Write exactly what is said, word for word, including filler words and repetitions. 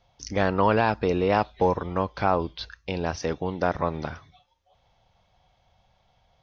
Ganó la pelea por nocaut en la segunda ronda.